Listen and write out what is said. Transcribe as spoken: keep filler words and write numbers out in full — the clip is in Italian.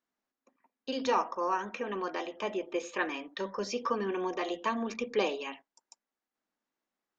Il gioco ha anche una modalità di addestramento così come una modalità multiplayer.